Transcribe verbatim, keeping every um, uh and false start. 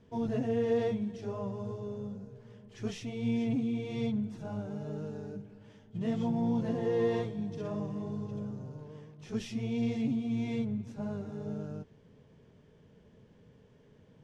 ای جان چو شیرین تر نمود ای جان چو شیرین تر